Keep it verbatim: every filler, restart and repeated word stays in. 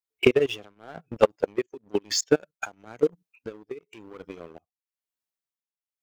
Era germà del també futbolista Amaro Dauder i Guardiola.